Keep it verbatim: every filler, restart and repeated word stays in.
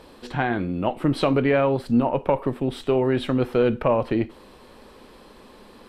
hand, not from somebody else, not apocryphal stories from a third party.